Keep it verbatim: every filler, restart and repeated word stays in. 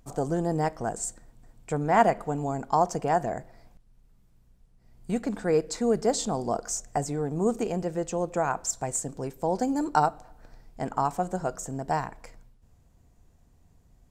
the Luna necklace, dramatic when worn all together. You can create two additional looks as you remove the individual drops by simply folding them up and off of the hooks in the back.